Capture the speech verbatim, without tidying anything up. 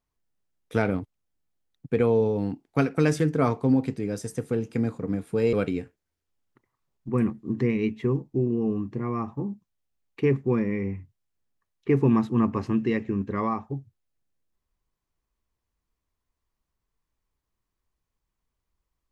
Claro, pero ¿cuál, cuál ha sido el trabajo como que tú digas, este fue el que mejor me fue, lo haría? Bueno, de hecho, hubo un trabajo que fue, que fue más una pasantía que un trabajo.